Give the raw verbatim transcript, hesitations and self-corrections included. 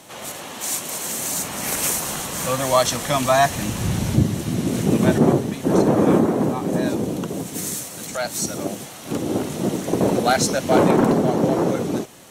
Otherwise, you'll come back and no matter what the beavers come out, you will not have the trap set on. The last step I did was walk all the way from the